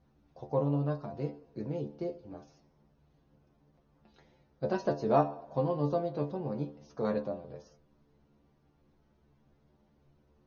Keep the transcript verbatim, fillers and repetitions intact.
心の中でうめいています。私たちはこの望みとともに救われたのです。